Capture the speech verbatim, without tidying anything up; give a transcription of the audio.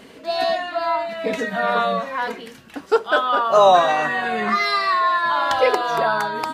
Oh, happy. Oh, oh. Good job.